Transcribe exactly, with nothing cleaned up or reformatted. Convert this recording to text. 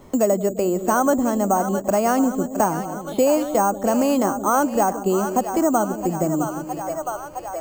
ಗಳ ಜೊತೆ ಸಾವಧಾನವಾಗಿ ಪ್ರಯಾಣಿಸುತ್ತಾ ಶೇರ್ ಶಾ ಕ್ರಮೇಣ ಆಗ್ರಾಕ್ಕೆ ಹತ್ತಿರವಾಗುತ್ತಿದ್ದನು.